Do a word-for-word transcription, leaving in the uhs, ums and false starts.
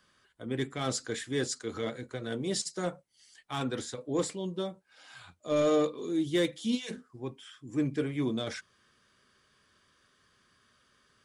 амерыканска-шведскага эканаміста Андерса Ослунда, які вот в інтерв'ю наш